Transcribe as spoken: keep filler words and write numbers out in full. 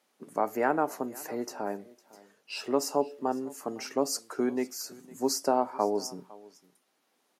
war Werner von Veltheim, Schlosshauptmann von Schloss Königs Wusterhausen.